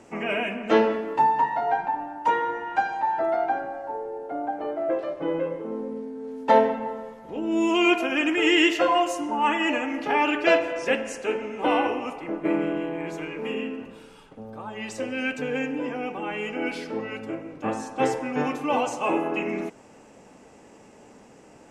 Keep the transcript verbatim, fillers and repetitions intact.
Holten mich aus meinem Kerker, setzten auf die Esel mit, geißelten mir meine Schultern, dass das Blut floss auf den